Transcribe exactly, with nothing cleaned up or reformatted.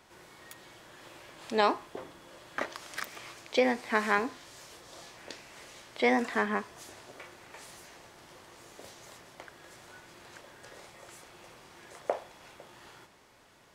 No? Jalen, haha. Jalen, haha.